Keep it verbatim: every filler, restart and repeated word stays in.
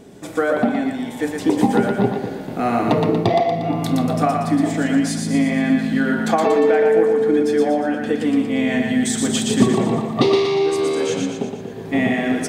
fret and the fifteenth fret um, on the top two strings, and you're toggling back and forth between the two, alternate picking, and you switch to this position. And it's